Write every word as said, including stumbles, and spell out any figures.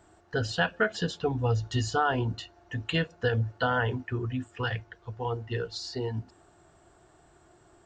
The separate system was designed to give them time to reflect upon their sins.